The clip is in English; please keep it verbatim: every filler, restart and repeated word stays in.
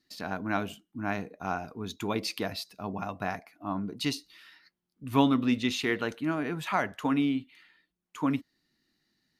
uh, when I was when I uh, was Dwight's guest a while back. Um, but just vulnerably just shared like, you know, it was hard. twenty, twenty